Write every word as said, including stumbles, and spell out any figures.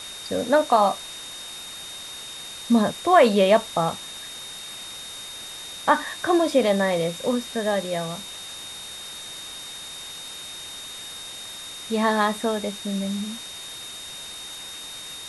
そう、なんか、まあ、とはいえ、やっぱ、あ、かもしれないです。オーストラリアは。いやー、そうですね。